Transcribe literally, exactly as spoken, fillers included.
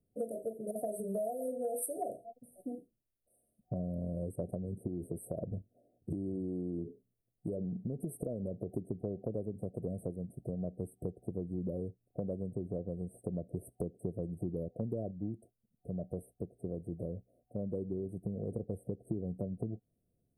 daqui a pouco já faz ideia e já se é. É exatamente isso, sabe? E, e é muito estranho, né? Porque, tipo, quando a gente é criança, a gente tem uma perspectiva de ideia. Quando a gente é jovem, a gente tem uma perspectiva de ideia. Quando é adulto, tem uma perspectiva de ideia. Quando é idoso, tem outra perspectiva. Então, tudo